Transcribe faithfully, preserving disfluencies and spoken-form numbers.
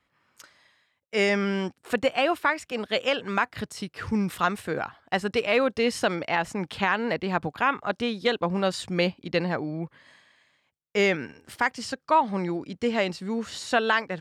Øhm, for det er jo faktisk en reel magtkritik, hun fremfører. Altså, det er jo det, som er sådan kernen af det her program, og det hjælper hun os med i den her uge. Øhm, faktisk så går hun jo i det her interview så langt, at